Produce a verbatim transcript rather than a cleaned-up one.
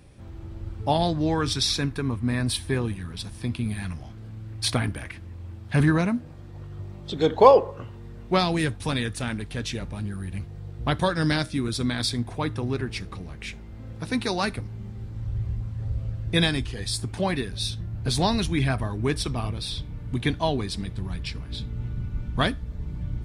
All war is a symptom of man's failure as a thinking animal. Steinbeck. Have you read him? It's a good quote. Well, we have plenty of time to catch you up on your reading. My partner Matthew is amassing quite the literature collection. I think you'll like him. In any case, the point is, as long as we have our wits about us, we can always make the right choice. Right?